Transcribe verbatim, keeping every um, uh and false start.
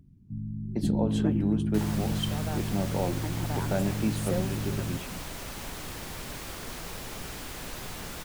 It's also used with most, if not all, localities for religious occasions.